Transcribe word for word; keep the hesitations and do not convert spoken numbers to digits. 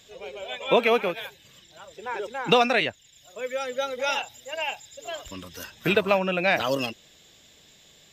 Okay okay okay இதோ வந்துடுறேன் ஐயா. பில்டப்லாம் ஒன்றும் இல்லைங்க.